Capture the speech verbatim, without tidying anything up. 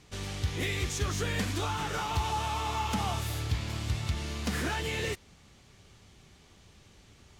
и чужих дворов хранили